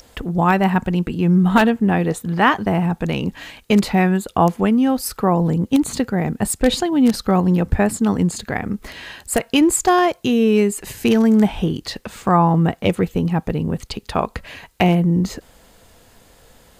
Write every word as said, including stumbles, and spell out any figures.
why they're happening, but you might have noticed that they're happening in terms of when you're scrolling Instagram, especially when you're scrolling your personal Instagram. So Insta is feeling the heat from everything happening with TikTok and